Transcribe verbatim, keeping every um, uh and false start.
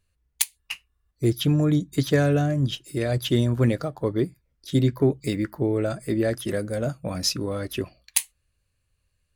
Ekimuli ekya langi eya kyenvu ne kakobe kiriko ebikoola ebya kiragala wansi waakyo.